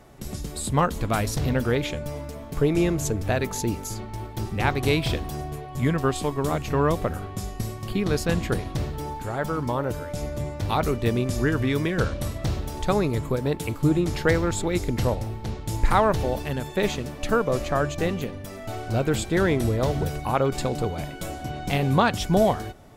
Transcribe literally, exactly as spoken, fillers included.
smart device integration, premium synthetic seats, navigation, universal garage door opener, keyless entry, driver monitoring, auto-dimming rear view mirror, towing equipment including trailer sway control, powerful and efficient turbocharged engine, leather steering wheel with auto tilt-away, and much more.